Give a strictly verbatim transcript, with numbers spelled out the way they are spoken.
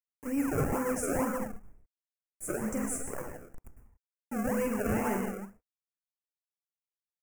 You thought I was so, so desperate. You believe that I am.